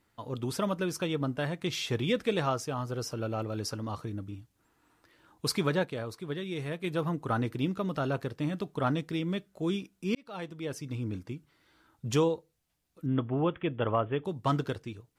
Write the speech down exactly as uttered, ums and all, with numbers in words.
और दूसरा मतलब इसका यह बनता है कि शरीयत के लिहाज से हज़रत सल्लल्लाहु अलैहि वसल्लम आखिरी नबी हैं। उसकी वजह क्या है? उसकी वजह यह है कि जब हम कुरान करीम का मुताला करते हैं तो कुरान करीम में कोई एक आयत भी ऐसी नहीं मिलती जो नबूवत के दरवाजे को बंद करती हो।